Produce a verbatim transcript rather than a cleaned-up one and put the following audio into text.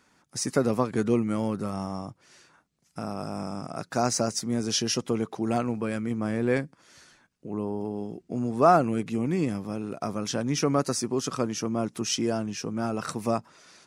עשית דבר גדול מאוד, ה... הכעס העצמי הזה שיש אותו לכולנו בימים האלה, הוא, לא, הוא מובן, הוא הגיוני, אבל, אבל שאני שומע את הסיפור שלך, אני שומע על תושייה, אני שומע על אחווה,